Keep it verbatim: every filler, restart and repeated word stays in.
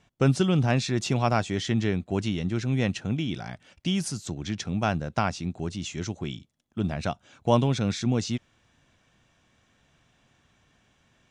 本次论坛是清华大学深圳国际研究生院成立以来第一次组织承办的大型国际学术会议。论坛上，广东省石墨烯